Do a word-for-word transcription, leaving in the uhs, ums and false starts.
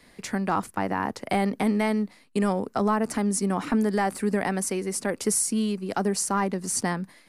turned off by that. And and then, you know, a lot of times, you know, alhamdulillah, through their M S As, they start to see the other side of Islam.